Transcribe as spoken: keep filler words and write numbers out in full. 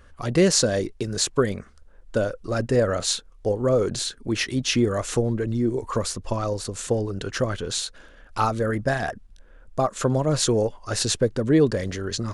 I dare say in the spring, the laderas, or roads, which each year are formed anew across the piles of fallen detritus, are very bad. But from what I saw, I suspect the real danger is nothing.